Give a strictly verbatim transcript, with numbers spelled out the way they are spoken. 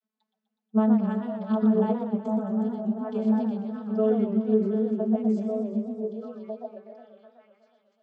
Man kann aber leider mit der Golden